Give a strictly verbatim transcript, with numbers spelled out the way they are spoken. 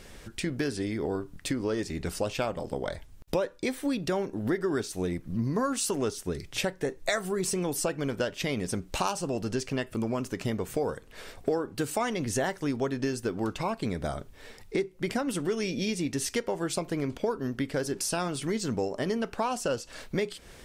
too busy or too lazy to flesh out all the way. But if we don't rigorously, mercilessly check that every single segment of that chain is impossible to disconnect from the ones that came before it, or define exactly what it is that we're talking about, it becomes really easy to skip over something important because it sounds reasonable, and in the process make